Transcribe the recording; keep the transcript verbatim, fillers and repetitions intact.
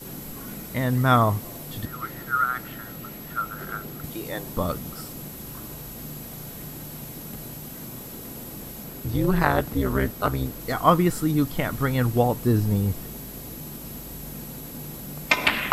and mouth to do an interaction with each other as Mickey and Bugs. You had the original. I mean, obviously you can't bring in Walt Disney.